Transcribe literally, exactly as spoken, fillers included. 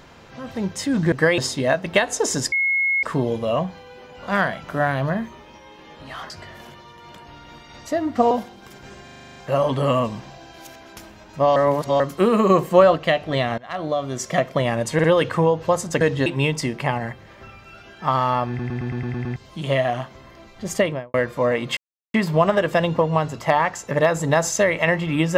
Nothing too good great yet. The Getsus is cool though. Alright, Grimer. Yonsk. Simple. Beldum. Ooh, foil Kecleon. I love this Kecleon. It's really cool. Plus, it's a good Mewtwo counter. Um, yeah. Just take my word for it. You choose one of the defending Pokemon's attacks. If it has the necessary energy to use that